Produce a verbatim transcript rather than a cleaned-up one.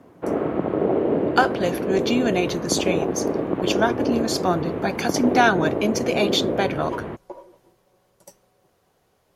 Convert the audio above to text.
Uplift rejuvenated the streams, which rapidly responded by cutting downward into the ancient bedrock.